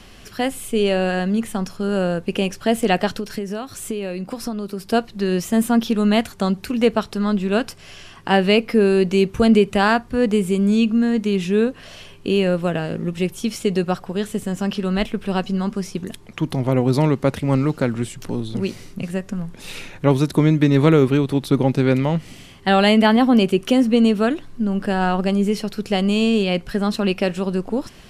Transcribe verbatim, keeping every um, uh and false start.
Express, c'est un mix entre euh, Pékin Express et la carte au trésor. C'est euh, une course en autostop de cinq cents kilomètres dans tout le département du Lot, avec euh, des points d'étape, des énigmes, des jeux. Et euh, voilà, l'objectif, c'est de parcourir ces cinq cents kilomètres le plus rapidement possible. Tout en valorisant le patrimoine local, je suppose. Oui, exactement. Alors, vous êtes combien de bénévoles à œuvrer autour de ce grand événement ? Alors, l'année dernière, on était quinze bénévoles, donc à organiser sur toute l'année et à être présents sur les quatre jours de course.